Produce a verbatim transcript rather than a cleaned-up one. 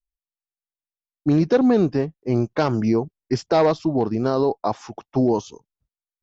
Militarmente, en cambio, estaba subordinado a Fructuoso.